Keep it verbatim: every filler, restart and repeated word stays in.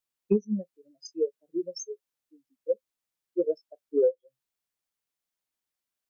És una afirmació que arriba a ser, fins i tot, irrespectuosa.